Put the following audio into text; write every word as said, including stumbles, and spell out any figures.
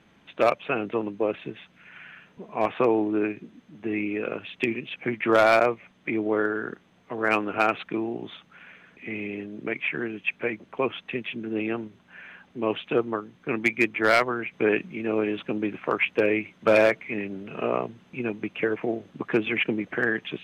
stop signs on the buses. Also, the the uh, students who drive, be aware around the high schools and make sure that you pay close attention to them. Most of them are going to be good drivers, but, you know, it is going to be the first day back, and, um, you know, be careful because there's going to be parents that's